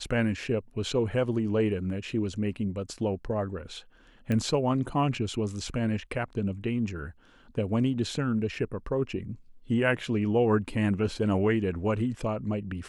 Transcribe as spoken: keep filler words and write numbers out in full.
Spanish ship was so heavily laden that she was making but slow progress, and so unconscious was the Spanish captain of danger that when he discerned a ship approaching, he actually lowered canvas and awaited what he thought might be